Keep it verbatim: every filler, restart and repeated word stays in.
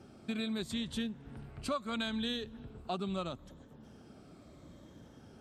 için çok önemli adımlar attık.